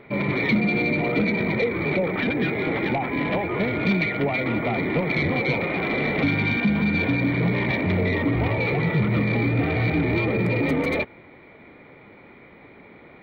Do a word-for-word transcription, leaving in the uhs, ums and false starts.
Esto es las doce y cuarenta y dos minutos.